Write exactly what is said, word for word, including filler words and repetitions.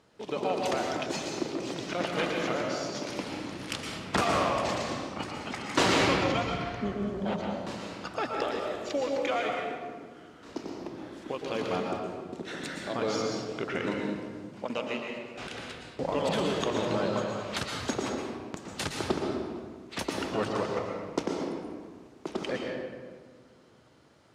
The all back. Just make it fast. I died. Fourth guy. Well played, man. Nice. Good trade. One done me. Wow. Got two. Got one. Where's the weapon? Okay.